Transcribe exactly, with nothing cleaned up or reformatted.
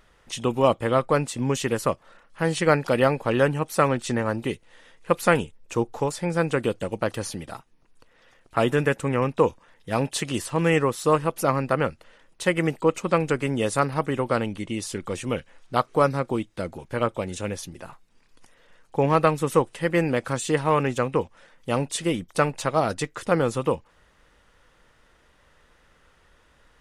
지도부와 백악관 집무실에서 한 시간가량 관련 협상을 진행한 뒤 협상이 좋고 생산적이었다고 밝혔습니다. 바이든 대통령은 또 양측이 선의로서 협상한다면 책임있고 초당적인 예산 합의로 가는 길이 있을 것임을 낙관하고 있다고 백악관이 전했습니다. 공화당 소속 케빈 메카시 하원 의장도 양측의 입장차가 아직 크다면서도